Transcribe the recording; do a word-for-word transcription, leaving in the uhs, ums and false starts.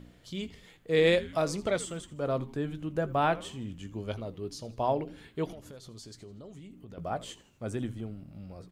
que é, as impressões que o Beraldo teve do debate de governador de São Paulo. Eu confesso a vocês que eu não vi o debate, mas ele viu um, uma,